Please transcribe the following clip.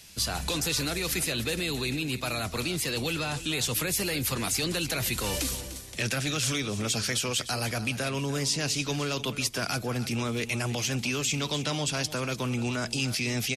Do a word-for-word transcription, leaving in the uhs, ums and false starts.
Concesionario oficial B M W y Mini para la provincia de Huelva les ofrece la información del tráfico. El tráfico es fluido en los accesos a la capital onubense, así como en la autopista A cuarenta y nueve en ambos sentidos, y no contamos a esta hora con ninguna incidencia.